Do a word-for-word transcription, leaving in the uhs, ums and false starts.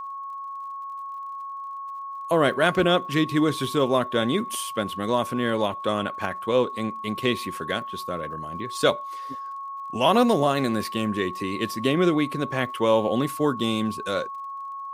All right, wrapping up. J T Wister still have Locked On Utes. Spencer McLaughlin here, Locked On at Pac twelve. In, in case you forgot, just thought I'd remind you. So, a lot on the line in this game, J T. It's the game of the week in the Pac twelve. Only four games. Uh,